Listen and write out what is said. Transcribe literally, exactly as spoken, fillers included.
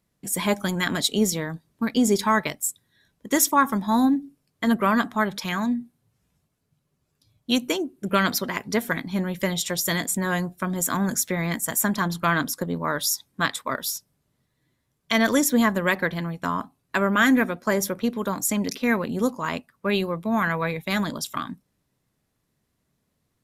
Makes the heckling that much easier. We're easy targets. But this far from home, in the grown-up part of town? You'd think the grown-ups would act different, Henry finished her sentence, knowing from his own experience that sometimes grown-ups could be worse, much worse. And at least we have the record, Henry thought, a reminder of a place where people don't seem to care what you look like, where you were born, or where your family was from.